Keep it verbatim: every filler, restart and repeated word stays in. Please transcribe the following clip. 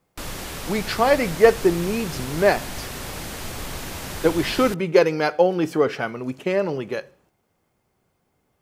we try to get the needs met that we should be getting met only through Hashem, and we can only get